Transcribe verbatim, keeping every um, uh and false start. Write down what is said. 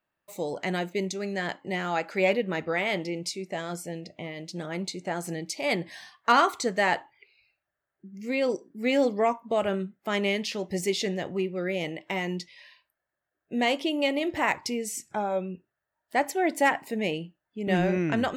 And I've been doing that now. I created my brand in two thousand nine, two thousand ten. After that real, real rock bottom financial position that we were in, and making an impact is, um, that's where it's at for me. You know, mm. I'm not